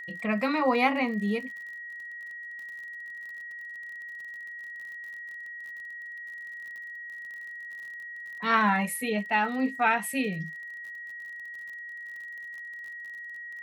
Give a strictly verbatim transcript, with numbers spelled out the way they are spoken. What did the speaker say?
Creo que me voy a rendir. Ay, sí, estaba muy fácil.